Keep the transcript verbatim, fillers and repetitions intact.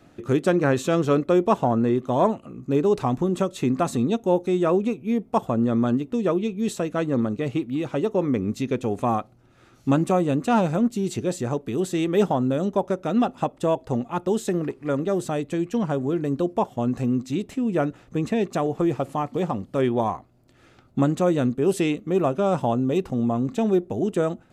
佢真嘅係相信對北韓嚟講，嚟到談判桌前達成一個既有益於北韓人民，亦都有益於世界人民嘅協議，係一個明智嘅做法。文在寅真係響致辭嘅時候表示，美韓兩國嘅緊密合作同壓倒性力量優勢，最終係會令到北韓停止挑釁，並且就去核化舉行對話。文在寅表示，未來嘅韓美同盟將會保障